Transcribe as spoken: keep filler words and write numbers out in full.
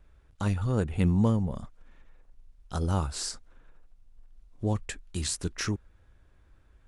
I heard him murmur, "Alas, what is the truth?"